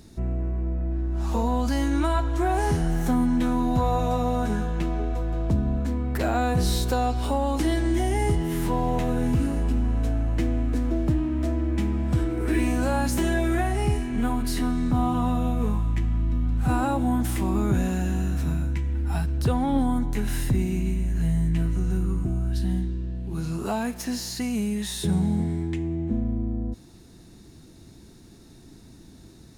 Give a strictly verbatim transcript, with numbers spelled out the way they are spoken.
Holding my breath underwater, gotta stop holding it for you. Realize there ain't no tomorrow. I want forever, I don't want the feeling of losing. Would like to see you soon.